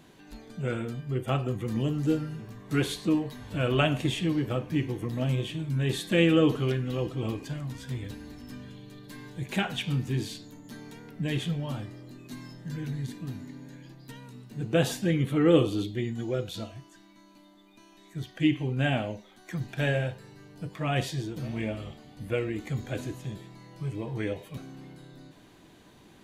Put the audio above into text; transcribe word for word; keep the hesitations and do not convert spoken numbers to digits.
Uh, we've had them from London, Bristol, uh, Lancashire. We've had people from Lancashire, and they stay local in the local hotels here. The catchment is nationwide. It really is good. The best thing for us has been the website, because people now compare the prices, and we are very competitive with what we offer.